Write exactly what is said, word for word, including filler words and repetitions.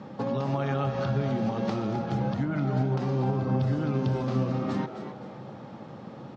Atlamaya kıymadı, gül vurur, gül vurur.